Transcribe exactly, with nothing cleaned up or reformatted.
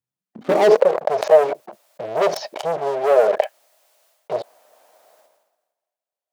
For us to say this Hebrew word